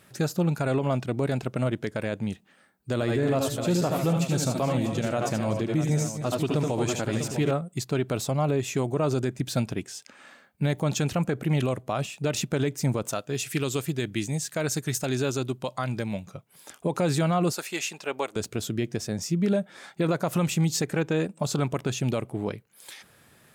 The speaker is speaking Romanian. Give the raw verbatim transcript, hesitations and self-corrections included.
Podcastul în care luăm la întrebări antreprenorii pe care îi admiri. De la idee la succes aflăm cine sunt oamenii din generația nouă de business, ascultăm povești care inspiră, istorii personale și o groază de tips and tricks. Ne concentrăm pe primii lor pași, dar și pe lecții învățate și filozofii de business care se cristalizează după ani de muncă. Ocazional o să fie și întrebări despre subiecte sensibile, iar dacă aflăm și mici secrete, o să le împărtășim doar cu voi.